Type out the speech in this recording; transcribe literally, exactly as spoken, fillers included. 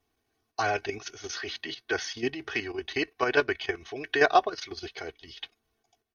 Allerdings ist es richtig, dass hier die Priorität bei der Bekämpfung der Arbeitslosigkeit liegt.